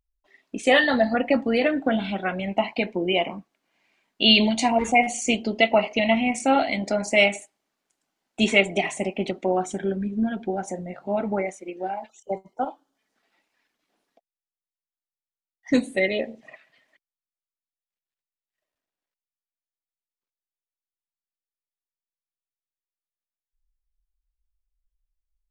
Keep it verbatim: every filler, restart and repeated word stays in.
Hicieron lo mejor que pudieron con las herramientas que pudieron. Y muchas veces si tú te cuestionas eso, entonces dices, ya seré que yo puedo hacer lo mismo, lo puedo hacer mejor, voy a hacer igual, ¿cierto? ¿En serio?